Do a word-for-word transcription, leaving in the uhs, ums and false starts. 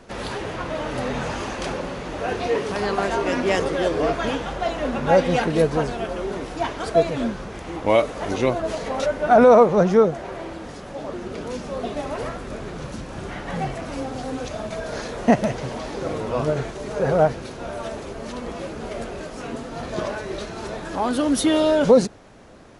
Ouais, bonjour. Allô, bonjour. Ça va. Bonjour monsieur. Bonjour.